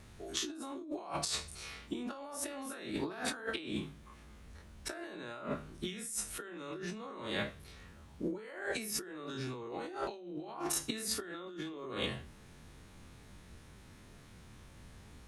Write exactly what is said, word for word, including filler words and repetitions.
是somewhat. Então nós temos aí letter A. Tainan is Fernando de Noronha. Where is Fernando de Noronha ou what is Fernando de Noronha?